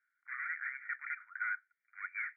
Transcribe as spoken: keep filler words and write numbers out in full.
ঘৰলৈ আহিছে বুলি সোধাত বঢ়িয়াই